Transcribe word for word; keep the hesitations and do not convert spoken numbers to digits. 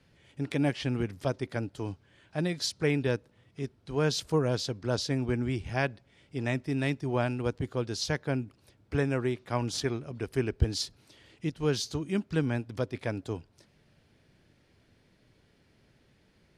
in connection with Vatican Two, and I explained that it was for us a blessing when we had in nineteen ninety-one what we call the Second Plenary Council of the Philippines. It was to implement Vatican Two.